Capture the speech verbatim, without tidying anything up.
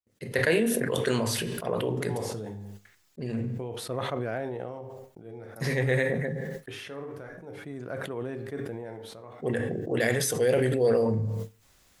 التكيف في الأوضة المصري على طول كده. المصري. مم. هو بصراحة بيعاني اه لأن احنا عندنا في الشاور بتاعتنا في الأكل قليل جدا يعني بصراحة. وال- والعيال الصغيرة بيجوا وراهم.